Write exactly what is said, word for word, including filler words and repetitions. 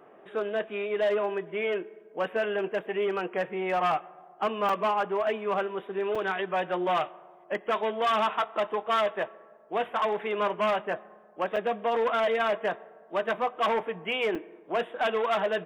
سنتي إلى يوم الدين وسلم تسليما كثيرا. أما بعد، أيها المسلمون عباد الله، اتقوا الله حق تقاته واسعوا في مرضاته وتدبروا آياته وتفقهوا في الدين واسألوا أهل الدين